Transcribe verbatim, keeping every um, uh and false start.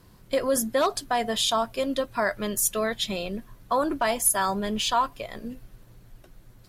It was built by the Schocken department store chain, owned by Salman Schocken.